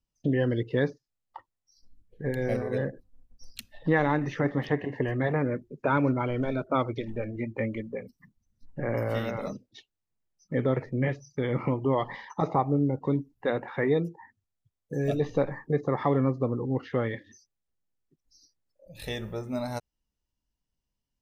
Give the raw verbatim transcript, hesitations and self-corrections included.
بيعمل أكياس. حلو جدا. آه، يعني عندي شوية مشاكل في العمالة. أنا التعامل مع العمالة صعب جدا جدا جدا. اكيد اه. آه، إدارة الناس موضوع أصعب مما كنت أتخيل. آه، لسه لسه بحاول أنظم الأمور شوية. خير باذن الله.